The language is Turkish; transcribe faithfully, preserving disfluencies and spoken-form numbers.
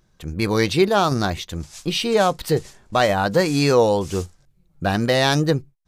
Bir boyacıyla anlaştım. İşi yaptı. Bayağı da iyi oldu. Ben beğendim.